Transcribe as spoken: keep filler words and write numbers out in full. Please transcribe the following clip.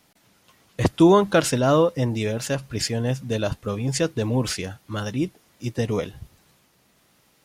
Estuvo encarcelado en diversas prisiones de las provincias de Murcia, Madrid y Teruel.